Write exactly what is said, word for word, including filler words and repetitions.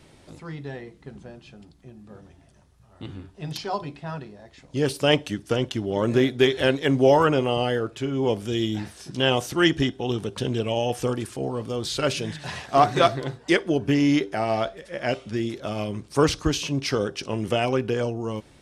three-day convention in Birmingham. Mm-hmm. In Shelby County, actually. Yes, thank you, thank you, Warren. The, the, and, and Warren and I are two of the now three people who've attended all thirty-four of those sessions. Uh, it will be uh, at the um, First Christian Church on Valleydale Road.